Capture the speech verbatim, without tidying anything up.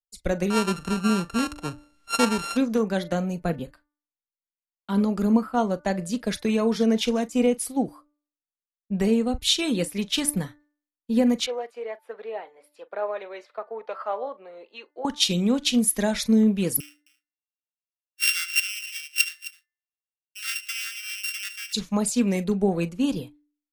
продырявить грудную клетку, совершив долгожданный побег. Оно громыхало так дико, что я уже начала терять слух. Да и вообще, если честно, я начала теряться в реальности, проваливаясь в какую-то холодную и очень-очень страшную бездну. В массивной дубовой двери